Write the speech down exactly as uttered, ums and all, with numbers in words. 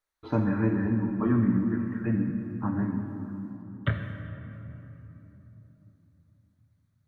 Sa mère Hélène au Royaume-Uni avec René, un ami.